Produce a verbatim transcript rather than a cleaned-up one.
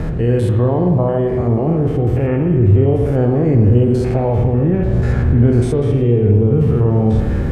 is grown by a wonderful family, the Hill family in Davis, California. You've been associated with it for almost